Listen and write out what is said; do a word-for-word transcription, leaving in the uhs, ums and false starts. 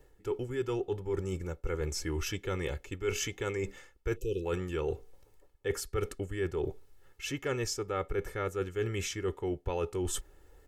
To uviedol odborník na prevenciu šikany a kyberšikany Peter Lendl. Expert uviedol: šikane sa dá predchádzať veľmi širokou paletou spôsobov.